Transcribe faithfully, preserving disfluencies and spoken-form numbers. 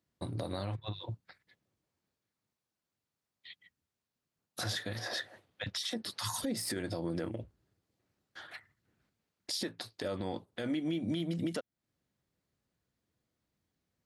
なんだ、なるほど。確かに確かに。チケット高いっすよね、多分でも。チケットってあの、み、み、み、見た